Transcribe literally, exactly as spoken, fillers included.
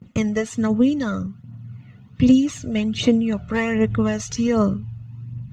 in this novena. Please mention your prayer request here.